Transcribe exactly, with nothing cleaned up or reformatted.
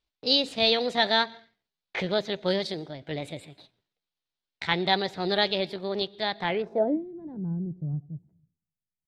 이 세 용사가 그것을 보여준 거예요. 블레셋에게. 간담을 서늘하게 해주고 오니까 다윗이 얼마나 마음이 좋았겠어요.